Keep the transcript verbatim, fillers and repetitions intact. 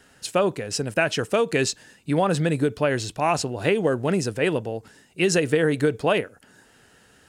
focus. And if that's your focus, you want as many good players as possible. Hayward, when he's available, is a very good player.